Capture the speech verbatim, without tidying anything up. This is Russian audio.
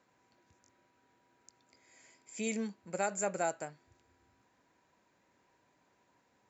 фильм брат за брата